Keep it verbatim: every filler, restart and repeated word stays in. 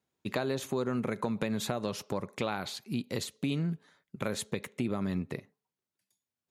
musicales fueron recompensados por Clash y Spin respectivamente.